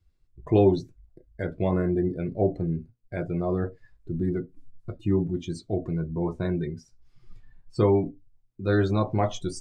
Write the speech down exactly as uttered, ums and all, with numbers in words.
closed at one ending and open at another to be the a tube which is open at both endings. So there is not much to